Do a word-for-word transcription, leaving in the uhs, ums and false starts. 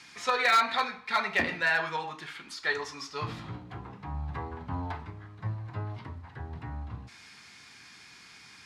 So yeah, I'm kind of kind of getting there with all the different scales and stuff.